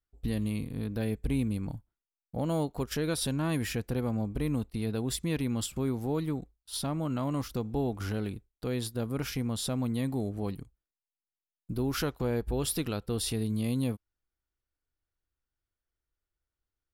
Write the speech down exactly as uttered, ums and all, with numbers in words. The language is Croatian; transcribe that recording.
da je primimo. Ono kod čega se najviše trebamo brinuti je da usmjerimo svoju volju samo na ono što Bog želi, to jest da vršimo samo njegovu volju. Duša koja je postigla to sjedinjenje